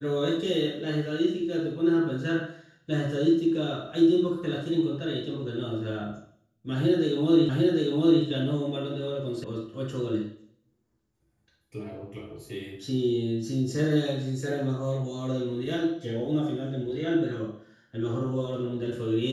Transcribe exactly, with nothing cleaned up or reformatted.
Pero es que las estadísticas, te pones a pensar, las estadísticas, hay tiempos que las quieren contar y hay tiempos que no. O sea, imagínate que Modric, imagínate que Modric ganó un Balón de Oro con ocho goles. Claro, claro, sí. Sí, sin ser, sin ser el mejor jugador del Mundial, llegó a una final del Mundial, pero el mejor jugador del Mundial fue Griezmann.